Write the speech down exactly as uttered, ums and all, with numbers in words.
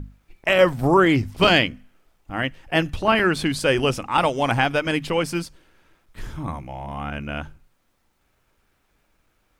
everything. All right? And players who say, listen, I don't want to have that many choices, come on.